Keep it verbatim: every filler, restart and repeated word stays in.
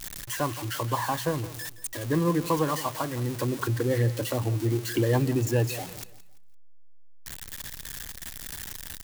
مش فاهمها، مش هتضحي عشانه. يعني ده من وجهة نظري أصعب حاجة إن أنت ممكن تلاقي التفاهم في الأيام دي بالذات يعني.